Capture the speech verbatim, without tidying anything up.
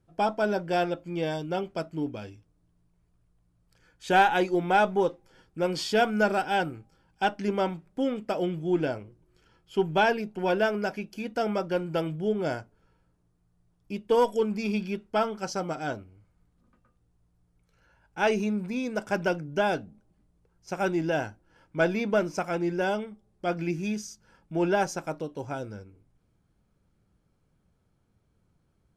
papalaganap niya ng patnubay. Siya ay umabot ng siyam na raan at limampung taong gulang, subalit walang nakikitang magandang bunga ito kundi higit pang kasamaan, ay hindi nakadagdag sa kanila maliban sa kanilang paglihis mula sa katotohanan.